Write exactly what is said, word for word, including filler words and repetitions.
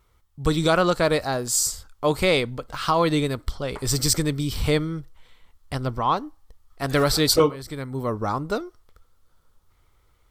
But you gotta look at it as, okay, but how are they gonna play? Is it just gonna be him and LeBron, and the rest of the team so, is gonna move around them?